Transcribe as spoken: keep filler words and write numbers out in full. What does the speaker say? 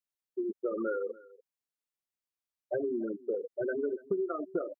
from uh, I mean, uh, and I'm going to put it on top.